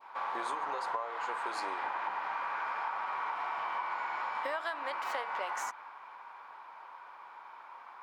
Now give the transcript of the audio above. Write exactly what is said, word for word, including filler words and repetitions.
Wir suchen das Magische für Sie. Höre mit Feldplex.